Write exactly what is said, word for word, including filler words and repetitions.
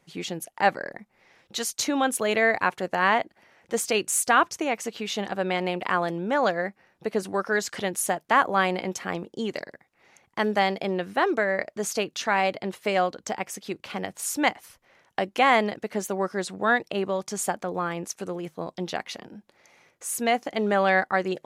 executions ever. Just two months later, after that, the state stopped the execution of a man named Alan Miller because workers couldn't set that line in time either. And then in November, the state tried and failed to execute Kenneth Smith, again because the workers weren't able to set the lines for the lethal injection. Smith and Miller are the